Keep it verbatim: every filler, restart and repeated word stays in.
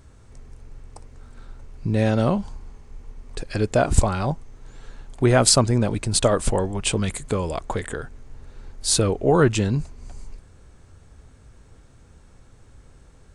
nano to edit that file, we have something that we can start for, which will make it go a lot quicker. So origin